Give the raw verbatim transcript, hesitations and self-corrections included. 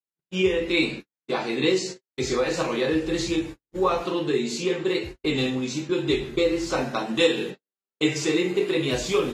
I R T de ajedrez que se va a desarrollar el tres y el cuatro de diciembre en el municipio de Vélez, Santander. Excelente premiación.